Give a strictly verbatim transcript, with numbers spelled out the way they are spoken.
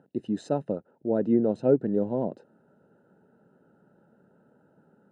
If you suffer, why do you not open your heart?